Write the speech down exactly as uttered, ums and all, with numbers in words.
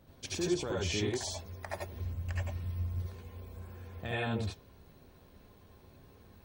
two spreadsheets, and